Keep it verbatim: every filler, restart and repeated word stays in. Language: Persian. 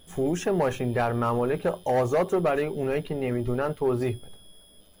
فروش ماشین در ممالک آزاد رو برای اونایی که نمیدونن توضیح بده.